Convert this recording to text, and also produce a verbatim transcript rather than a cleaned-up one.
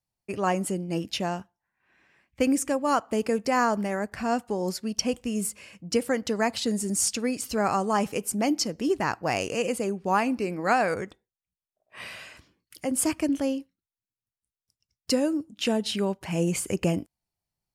lines in nature. Things go up, they go down, there are curveballs. We take these different directions and streets throughout our life. It's meant to be that way. It is a winding road. And secondly, don't judge your pace against